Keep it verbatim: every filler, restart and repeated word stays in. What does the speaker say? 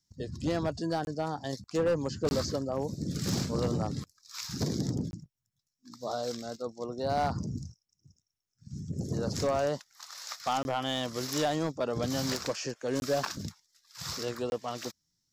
कीअं मटींदा आहिनि तव्हां ऐं कहिड़े मुश्किल रस्तनि था उहो गुज़रंदा आहिनि। भाई मैं तो भूल गया रस्तो आहे। पाण बि हाणे भुलिजी आहियूं पर वञण जी कोशिशि करियूं पिया। देखियो त पाण